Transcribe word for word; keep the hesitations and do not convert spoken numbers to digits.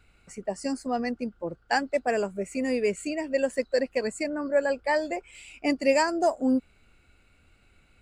Capacitación sumamente importante para los vecinos y vecinas de los sectores que recién nombró el alcalde, entregando un